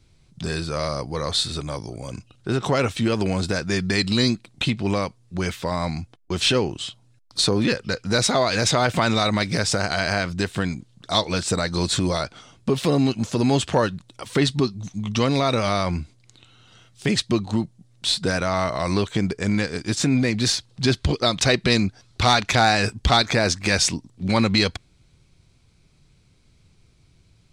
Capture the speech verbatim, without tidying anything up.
There's uh, what else is another one? There's quite a few other ones that they they link people up with um with shows. So yeah, that, that's how I that's how I find a lot of my guests. I, I have different outlets that I go to. I but for for the most part, Facebook join a lot of um Facebook groups that are, are looking, and it's in the name. Just just put um, type in podcast podcast guests want to be a